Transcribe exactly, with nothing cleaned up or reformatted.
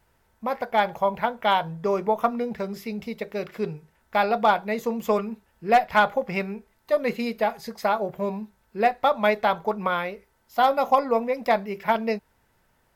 มาตรการของทางการโดยบ่คำนึงถึงสิ่งที่จะเกิดขึ้นการระบาดในชุมชนและถ้าพบเห็นเจ้าหน้าที่จะศึกษาอบรมและปรับใหม่ตามกฎหมายชาวนครหลวงเวียงจันทน์อีกท่านหนึ่ง